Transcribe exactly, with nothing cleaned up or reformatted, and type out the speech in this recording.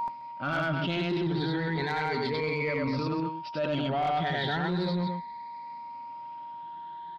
I'm from Kansas, Missouri, and I'm at J A M Mizzou studying broadcast journalism.